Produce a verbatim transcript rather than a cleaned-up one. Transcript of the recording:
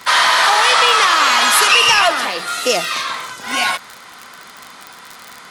Oh, it'd be nice. It'd be nice. Okay, here. Yeah.